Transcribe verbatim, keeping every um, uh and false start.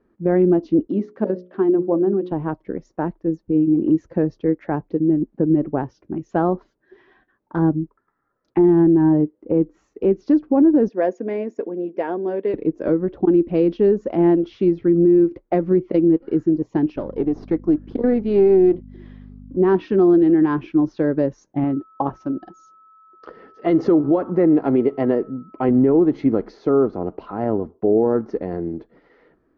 very much an East Coast kind of woman, which I have to respect as being an East Coaster trapped in mid- the Midwest myself. Um, and uh, it's it's just one of those resumes that when you download it, it's over twenty pages, and she's removed everything that isn't essential. It is strictly peer-reviewed, national and international service, and awesomeness. And so what then, I mean, and uh, I know that she like serves on a pile of boards, and